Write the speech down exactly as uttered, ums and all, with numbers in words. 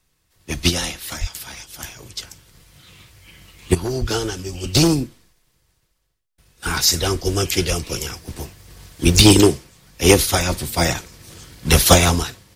A B I fire, fire, fire, which the whole Ghana me would deem. I sit down, come and feed down Ponya. Me didn't know. I have fire for fire. The fireman.